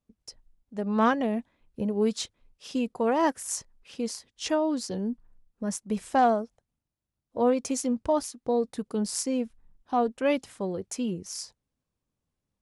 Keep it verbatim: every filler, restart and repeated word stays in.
The manner in which he corrects his chosen must be felt, or it is impossible to conceive how dreadful it is.